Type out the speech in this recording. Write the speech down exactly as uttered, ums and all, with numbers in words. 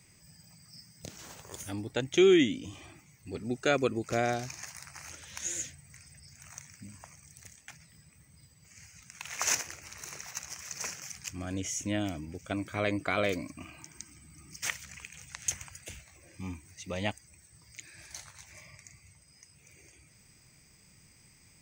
Rambutan cuy, buat buka, buat buka. Manisnya bukan kaleng-kaleng. Hmm, masih banyak.